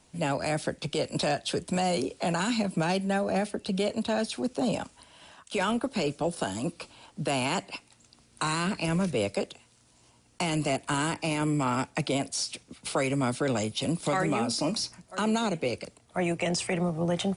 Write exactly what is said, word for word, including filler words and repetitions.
no effort to get in touch with me, and I have made no effort to get in touch with them. Younger people think that I am a bigot and that I am uh, against freedom of religion for Are the Muslims. I'm not a bigot. Are you against freedom of religion